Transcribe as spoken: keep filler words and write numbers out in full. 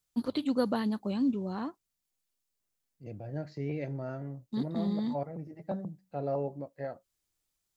Yang putih juga banyak kok yang jual. Ya banyak sih emang. Cuman Mm-mm. orang di sini kan kalau kayak